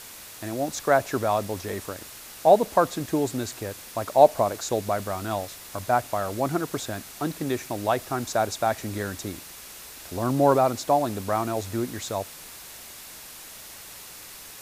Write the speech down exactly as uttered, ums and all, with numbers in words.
and it won't scratch your valuable J-frame. All the parts and tools in this kit, like all products sold by Brownells, are backed by our one hundred percent unconditional lifetime satisfaction guarantee. To learn more about installing the Brownells do-it-yourself